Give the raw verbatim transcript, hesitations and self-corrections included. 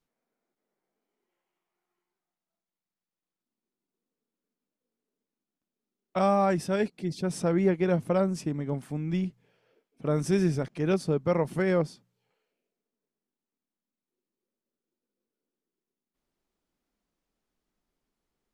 Ay, ¿sabés que ya sabía que era Francia y me confundí? Franceses asquerosos de perros feos.